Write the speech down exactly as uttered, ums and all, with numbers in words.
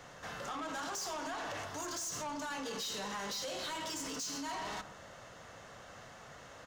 Ama daha sonra burada spontan gelişiyor her şey. Herkesin içinden